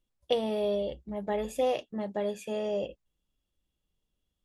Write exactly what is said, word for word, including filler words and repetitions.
Eh, me parece, me parece